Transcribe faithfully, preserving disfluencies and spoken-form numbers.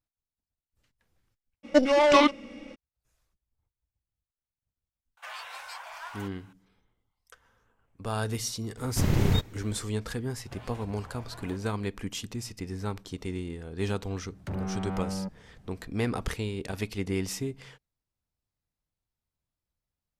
Hmm. Bah, Destiny un, c'était- je me souviens très bien, c'était pas vraiment le cas parce que les armes les plus cheatées, c'était des armes qui étaient des- euh, déjà dans le jeu, dans le jeu de base. Donc, même après, avec les D L C,